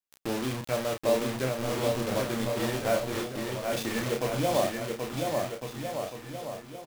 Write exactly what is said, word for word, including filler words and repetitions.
doğru imkanlar sağlayınca her şeyleri yapabiliyor ama yapabiliyor ama yapabiliyor ama